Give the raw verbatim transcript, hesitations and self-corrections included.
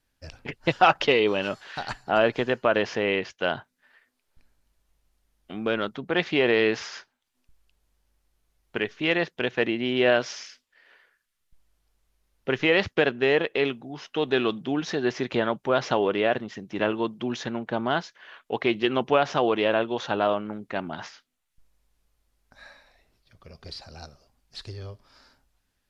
Ok, bueno, a ver qué te parece esta. Bueno, ¿tú prefieres, prefieres, preferirías, prefieres perder el gusto de lo dulce, es decir, que ya no puedas saborear ni sentir algo dulce nunca más, o que ya no puedas saborear algo salado nunca más? Yo creo que es salado. Es que yo